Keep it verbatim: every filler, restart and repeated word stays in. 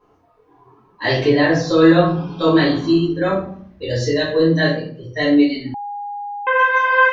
Al quedar solo, toma el filtro, pero se da cuenta que está envenenado.